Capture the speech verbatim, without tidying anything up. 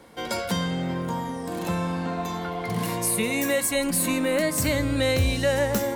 Süymesin süymesin meyle